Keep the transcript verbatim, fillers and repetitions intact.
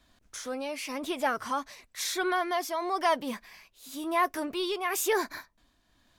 祝您身体健康，吃满满小木杆饼，一年更比一年行。